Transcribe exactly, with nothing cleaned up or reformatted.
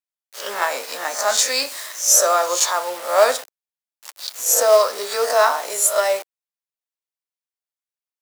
in my in my country, so I will travel abroad. So the yoga is like